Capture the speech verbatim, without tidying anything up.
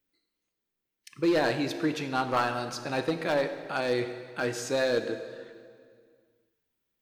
but yeah, he's preaching nonviolence, and I think I I I said